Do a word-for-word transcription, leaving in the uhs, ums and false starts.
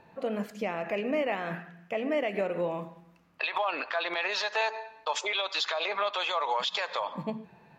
Τον Αυτιά. Καλημέρα. Καλημέρα Γιώργο. Λοιπόν, καλημερίζετε το φίλο της Καλύμνο, το Γιώργο. Σκέτο.